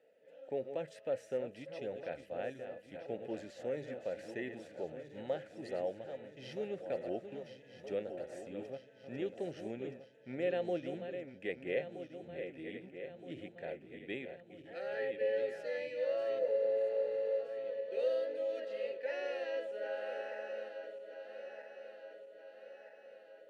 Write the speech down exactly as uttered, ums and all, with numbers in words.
com participação de Tião Carvalho e composições de parceiros como Marcos Alma, Júnior Caboclo, Jonathan Silva, Newton Júnior, Meramolim, Guegué, Mereiro e Ricardo Ribeiro. Ai, meu Senhor, dono de casa,